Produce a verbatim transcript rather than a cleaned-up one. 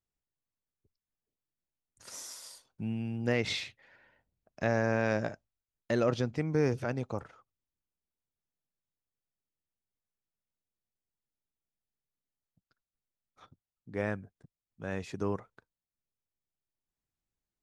مم، ماشي. آه الأرجنتين ب- في أنهي قارة؟ جامد. ماشي دورك.